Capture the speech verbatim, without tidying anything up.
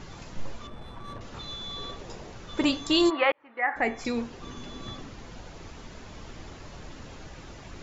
Прикинь, я тебя хочу.